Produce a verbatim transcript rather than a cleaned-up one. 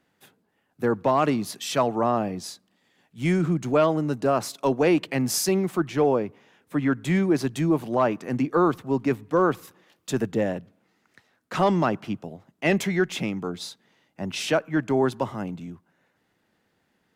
their bodies shall rise. You who dwell in the dust, awake and sing for joy, for your dew is a dew of light, and the earth will give birth to the dead. Come, my people, enter your chambers, and shut your doors behind you.